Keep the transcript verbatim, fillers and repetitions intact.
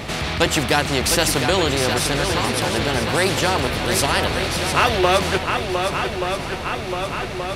But you've got the accessibility of a center console. They've done a great job with the design of these. I loved it. I loved it. I loved it. I loved it. I loved it.